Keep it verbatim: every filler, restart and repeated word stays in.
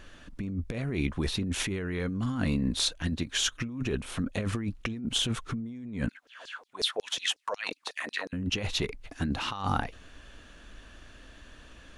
been buried with inferior minds and excluded from every glimpse of communion with what is bright and energetic and high.